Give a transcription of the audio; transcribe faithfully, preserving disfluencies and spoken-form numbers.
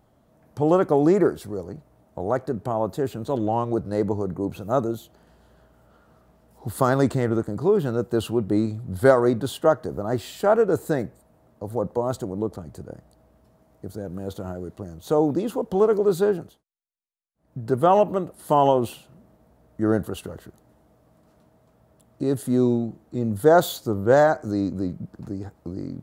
political leaders, really, elected politicians, along with neighborhood groups and others, who finally came to the conclusion that this would be very destructive. And I shudder to think of what Boston would look like today if they had master highway plans. So these were political decisions. Development follows your infrastructure. If you invest the, va the, the, the, the